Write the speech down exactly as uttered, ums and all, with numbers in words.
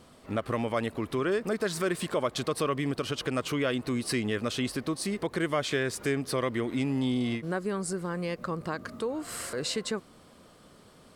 na promowanie kultury, no i też zweryfikować, czy to, co robimy troszeczkę na czuja, intuicyjnie w naszej instytucji, pokrywa się z tym, co robią inni. Nawiązywanie kontaktów sieciowych.